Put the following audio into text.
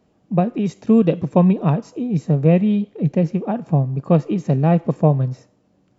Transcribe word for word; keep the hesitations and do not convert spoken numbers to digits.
But it's true that performing arts is a very intensive art form because it's a live performance.